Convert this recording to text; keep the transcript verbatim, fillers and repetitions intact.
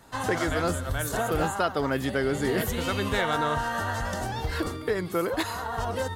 Sai che sono, sono stata una gita così. Cosa vendevano? Pentole.